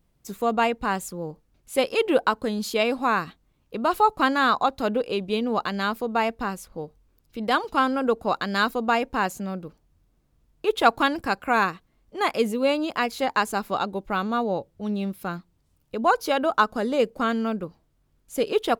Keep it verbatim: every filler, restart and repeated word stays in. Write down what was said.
tufoɔ bypass wɔ. Sɛ idu akwanhyia hɔ a, ibafa kwan a ɔtɔ do ebien wɔ anafo bypass hɔ. Fidam kwan no do kɔ anafo bypass no do. Itwa kwan kakra na eziwenyi akyerɛ Asafo Agoprama wɔ unyimfa. Ibotua do akwa Lake kwan no do. Sɛ itwa